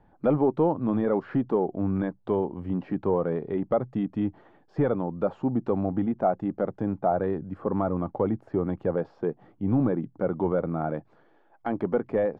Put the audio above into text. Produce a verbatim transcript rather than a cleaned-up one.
Dal voto non era uscito un netto vincitore e i partiti si erano da subito mobilitati per tentare di formare una coalizione che avesse i numeri per governare, anche perché